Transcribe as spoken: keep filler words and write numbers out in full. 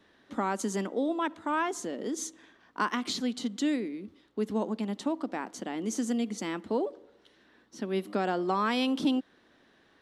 prizes, and all my prizes are actually to do with what we're going to talk about today. And this is an example. So we've got a Lion King